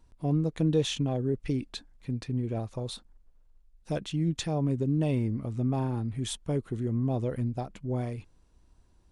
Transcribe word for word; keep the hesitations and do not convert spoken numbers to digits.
"On the condition, I repeat," continued Athos, "that you tell me the name of the man who spoke of your mother in that way."